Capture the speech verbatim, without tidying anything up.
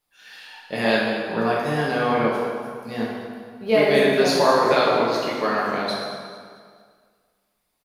And we're like, "Yeah, no, I don't yeah. We've Yeah, it made it isn't this fun. far without it, we'll just keep wearing our mask."